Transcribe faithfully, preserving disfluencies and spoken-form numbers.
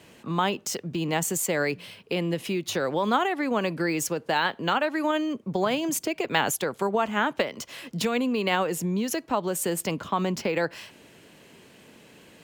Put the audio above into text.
might be necessary in the future. Well, not everyone agrees with that. Not everyone blames Ticketmaster for what happened. Joining me now is music publicist and commentator